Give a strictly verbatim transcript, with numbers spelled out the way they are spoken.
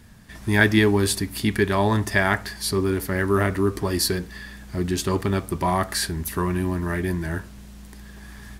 The idea was to keep it all intact so that if I ever had to replace it, I would just open up the box and throw a new one right in there.